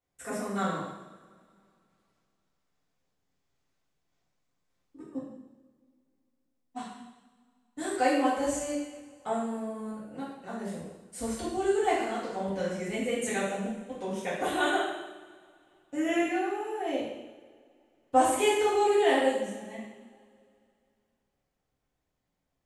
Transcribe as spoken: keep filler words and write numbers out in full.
つかそんなの。あ、なんか今私、あのーな、なんでしょう。ソフトボールぐらいかなとか思ったんですけど、全然違った。も、もっと大きかった。すごい。バスケットボールぐらいあるんですね。